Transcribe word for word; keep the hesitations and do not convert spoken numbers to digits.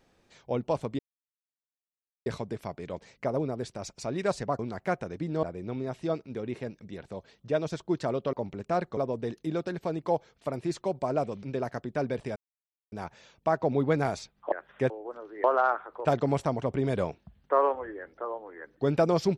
o el Pozo Viejo de Fabero. Cada una de estas salidas se va con una cata de vino, la denominación de origen Bierzo. Ya nos escucha al otro completar, con el lado del hilo telefónico, Francisco Balado, de la capital berciana. Paco, muy buenas. Hola, ¿Qué... buenos días. Hola, Jacob. Tal como estamos, lo primero. Todo muy bien, todo muy bien. Cuéntanos un